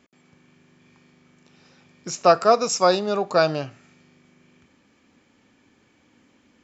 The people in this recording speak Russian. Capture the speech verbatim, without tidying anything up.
эстакада своими руками